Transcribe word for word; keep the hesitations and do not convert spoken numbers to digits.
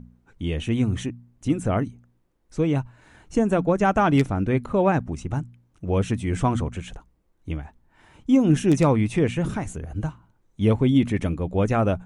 也是应试，仅此而已。所以啊，现在国家大力反对课外补习班，我是举双手支持的。因为应试教育确实害死人的，也会抑制整个国家的